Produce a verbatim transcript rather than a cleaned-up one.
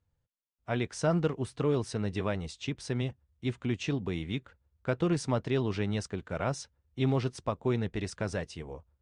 Александр устроился на диване с чипсами и включил боевик, который смотрел уже несколько раз, и может спокойно пересказать его,